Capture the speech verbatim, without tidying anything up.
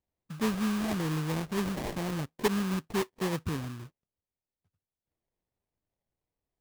désignant les lois régissant la Communauté européenne.